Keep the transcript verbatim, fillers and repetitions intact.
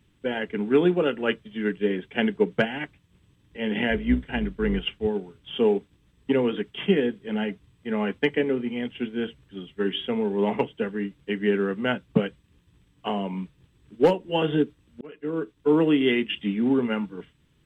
back, and really what I'd like to do today is kind of go back and have you kind of bring us forward. So, you know, as a kid, and I, you know, I think I know the answer to this because it's very similar with almost every aviator I've met, but um, what was it, what early age do you remember